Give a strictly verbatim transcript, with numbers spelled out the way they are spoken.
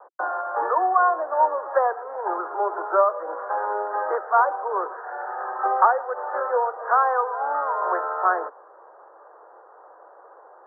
No one in all of Berlin was more deserving. If I could, I would fill your entire room with fine.